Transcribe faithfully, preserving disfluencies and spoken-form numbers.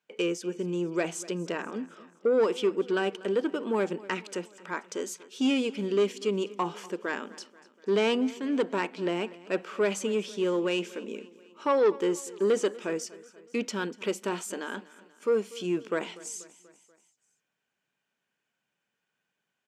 is with the knee resting down, or if you would like a little bit more of an active practice, here you can lift your knee off the ground. Lengthen the back leg by pressing your heel away from you. Hold this lizard pose, Uttan Prasthasana, for a few breaths.